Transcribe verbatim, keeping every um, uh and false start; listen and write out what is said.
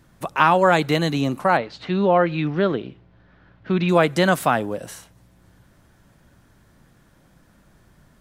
our identity in Christ. Who are you really? Who do you identify with?